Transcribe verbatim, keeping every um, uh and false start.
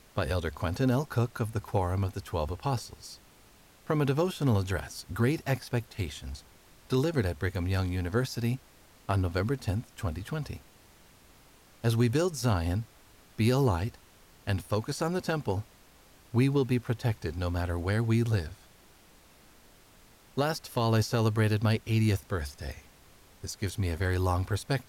by Elder Quentin L. Cook of the Quorum of the Twelve Apostles. From a devotional address, Great Expectations, delivered at Brigham Young University on November tenth, twenty twenty. As we build Zion, be a light, and focus on the temple, we will be protected no matter where we live. Last fall I celebrated my eightieth birthday. This gives me a very long perspective